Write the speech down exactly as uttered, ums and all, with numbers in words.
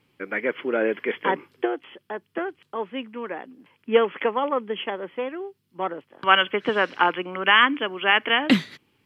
en aquest foradet que estem. A tots, a tots els ignorants. I els que volen deixar de ser-ho, bones festes. Bones festes als ignorants, a vosaltres.